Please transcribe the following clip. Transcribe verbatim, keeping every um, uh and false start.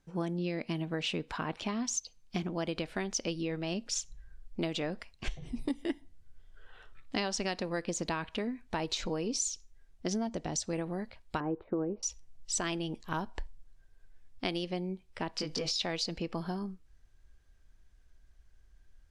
one year anniversary podcast and what a difference a year makes. No joke. I also got to work as a doctor by choice. Isn't that the best way to work? By choice. Signing up. And even got to discharge some people home.